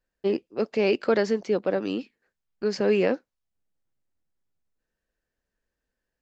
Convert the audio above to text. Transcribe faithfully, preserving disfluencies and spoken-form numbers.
Eh, Ok, cobra sentido para mí. No sabía.